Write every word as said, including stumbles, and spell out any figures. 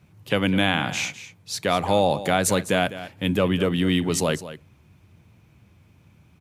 Kevin Nash, Scott Hall, guys like that in W W E was like,